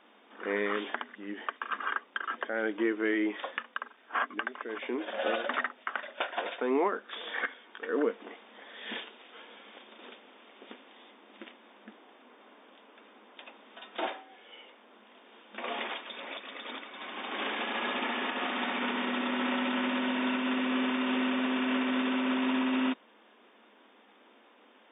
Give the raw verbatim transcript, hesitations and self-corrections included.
and you kind of give a demonstration of how this thing works. Bear with me.